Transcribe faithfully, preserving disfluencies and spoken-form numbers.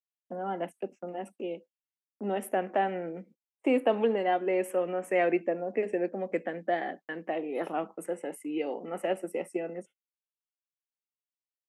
¿no? A las personas que no están tan, sí, están vulnerables o no sé, ahorita, ¿no? Que se ve como que tanta, tanta guerra o cosas así, o no sé, asociaciones.